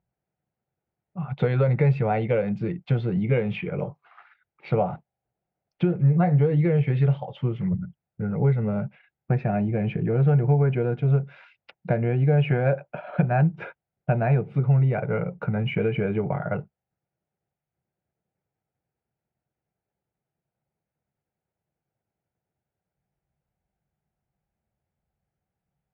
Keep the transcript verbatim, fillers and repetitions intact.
啊，所以说你更喜欢一个人自己，就是一个人学咯，是吧？就是你那你觉得一个人学习的好处是什么呢？就是为什么会想要一个人学？有的时候你会不会觉得就是感觉一个人学很难很难有自控力啊？就是可能学着学着就玩儿了。